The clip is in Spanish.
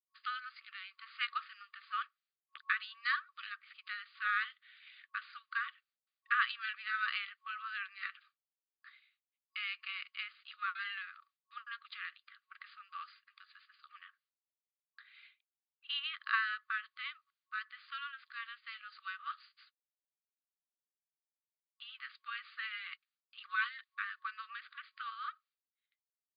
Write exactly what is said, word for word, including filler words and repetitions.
todos los ingredientes secos en un tazón, harina, una pizquita de sal, azúcar, ah, y me olvidaba el polvo de hornear, eh, que es igual una cucharadita, porque son dos, entonces es una. Y aparte, bate solo las claras de los huevos. Y después, eh, igual, uh, cuando mezclas todo,